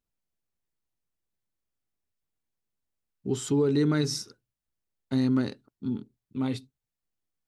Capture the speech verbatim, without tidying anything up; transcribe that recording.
O sul ali, mas é mais, mais